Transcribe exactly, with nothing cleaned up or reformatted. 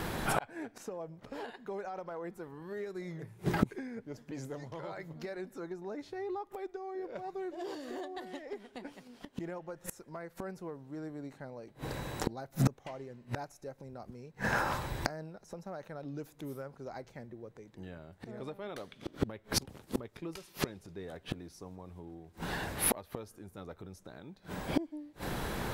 So I'm going out of my way to really just piece them off. Get into it because like, Shay, lock my door, your brother. You know, but my friends who are really, really kind of like life of the party, and that's definitely not me. And sometimes I cannot live through them because I can't do what they do. Yeah, because I find out that my my closest friend today actually is someone who, at first instance, I couldn't stand.